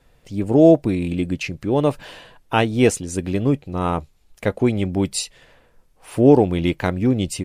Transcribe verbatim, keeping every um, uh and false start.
Европы и Лига чемпионов. А если заглянуть на какой-нибудь форум или комьюнити